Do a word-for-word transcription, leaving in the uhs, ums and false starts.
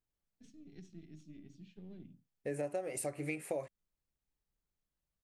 esse, esse, esse, esse show aí. Exatamente, só que vem forte.